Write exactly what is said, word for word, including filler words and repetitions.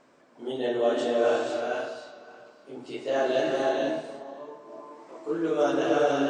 من الواجبات امتثالا كل ما نهى